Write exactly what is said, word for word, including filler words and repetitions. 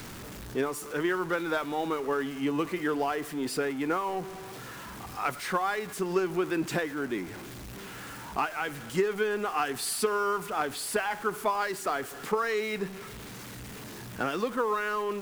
You know, have you ever been to that moment where you look at your life and you say, you know, I've tried to live with integrity. I, I've given, I've served, I've sacrificed, I've prayed. And I look around